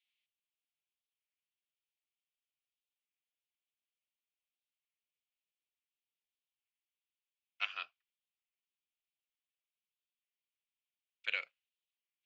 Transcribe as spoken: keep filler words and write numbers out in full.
Ajá. Pero